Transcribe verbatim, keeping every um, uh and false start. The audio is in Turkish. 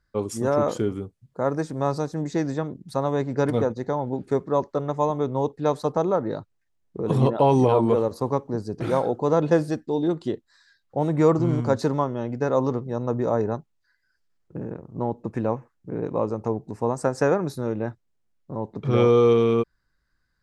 Yalısını çok Ya sevdim. kardeşim ben sana şimdi bir şey diyeceğim. Sana belki garip Heh. gelecek ama bu köprü altlarına falan böyle nohut pilav satarlar ya. Böyle yine yine Allah Allah. amcalar sokak lezzeti. Ya o kadar lezzetli oluyor ki. Onu gördüm mü Hmm. kaçırmam yani. Gider alırım yanına bir ayran. Ee, nohutlu pilav. Ee, bazen tavuklu falan. Sen sever misin öyle nohutlu pilav? Ee,